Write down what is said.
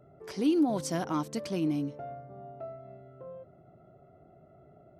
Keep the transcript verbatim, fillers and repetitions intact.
Clean water after cleaning.